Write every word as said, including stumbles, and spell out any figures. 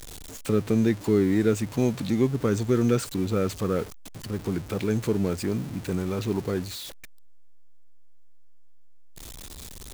tratan de cohibir, así como pues, digo que para eso fueron las cruzadas, para recolectar la información y tenerla solo para ellos.